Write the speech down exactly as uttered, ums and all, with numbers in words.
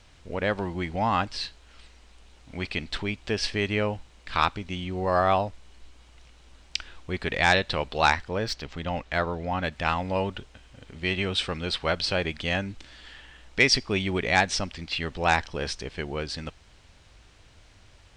whatever we want. We can tweet this video, copy the U R L. We could add it to a blacklist if we don't ever want to download videos from this website again. Basically, you would add something to your blacklist if it was in the